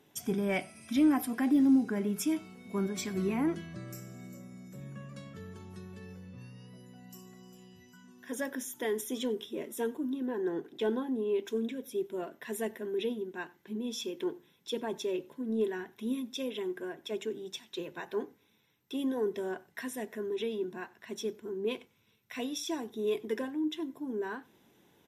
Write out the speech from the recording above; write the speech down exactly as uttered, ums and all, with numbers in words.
的嘞，人啊做家庭的某个理解，工作学员。카자흐스탄 시종키 장국님만은 연원이 종교지부 카자흐 무레인바 페메셰동 제바제 코니라 디엔제랑거 자주 이차 제바동 디농的카자흐 무레인바 카제포메 카이샤기 드가롱찬콩라